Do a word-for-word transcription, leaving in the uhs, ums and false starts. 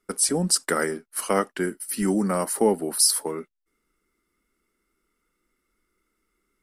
Sensationsgeil? fragte Fiona vorwurfsvoll.